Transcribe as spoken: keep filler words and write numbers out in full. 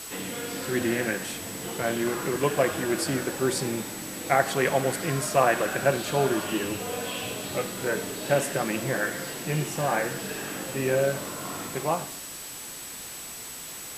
three D image, and you, it would look like you would see the person actually almost inside, like the head and shoulders view of the test dummy here, inside the, uh, the glass.